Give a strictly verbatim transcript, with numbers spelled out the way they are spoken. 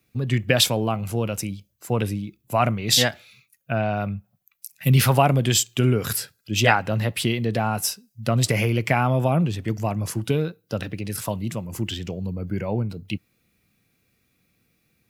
Het duurt best wel lang voordat hij, voordat hij warm is. Ja. Um, en die verwarmen dus de lucht. Dus ja, ja, dan heb je inderdaad... Dan is de hele kamer warm. Dus heb je ook warme voeten. Dat heb ik in dit geval niet, want mijn voeten zitten onder mijn bureau. En dat die